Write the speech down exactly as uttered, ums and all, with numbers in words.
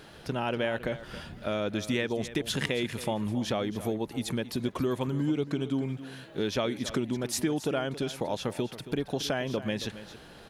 te nadenwerken. Uh, dus die hebben ons tips gegeven van hoe zou je bijvoorbeeld iets met de kleur van de muren kunnen doen. Uh, zou je iets kunnen doen met stilteruimtes voor als er veel te prikkels zijn, dat mensen